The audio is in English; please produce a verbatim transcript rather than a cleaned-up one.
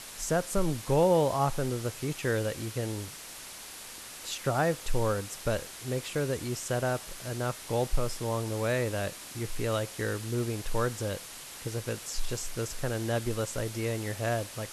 set some goal off into the future that you can strive towards, but make sure that you set up enough goalposts along the way that you feel like you're moving towards it. Because if it's just this kind of nebulous idea in your head, like,